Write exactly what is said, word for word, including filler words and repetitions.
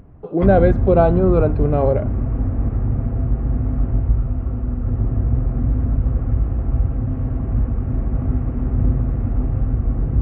una vez por año durante una hora.